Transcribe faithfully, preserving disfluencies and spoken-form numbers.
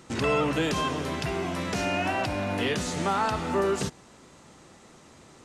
Rolled in. It's my first